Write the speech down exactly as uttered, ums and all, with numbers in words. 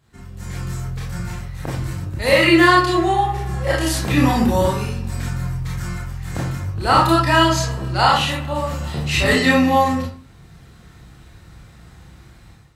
E rinato uomo e adesso più non vuoi. La tua casa lascia e poi scegli un mondo